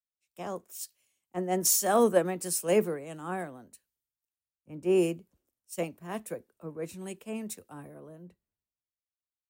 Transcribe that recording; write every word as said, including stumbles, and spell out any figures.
Celts, and then sell them into slavery in Ireland. Indeed, Saint Patrick originally came to Ireland